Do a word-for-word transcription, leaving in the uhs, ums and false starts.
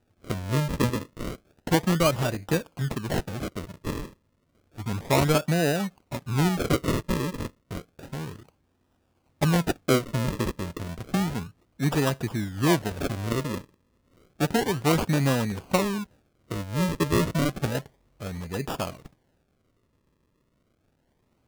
talking about how to get into the space. You can find out more at moon dot com. I'm not the You'd like to hear your voice on the radio. Report a voice memo on your phone, or use the voice memo connect and negate sound.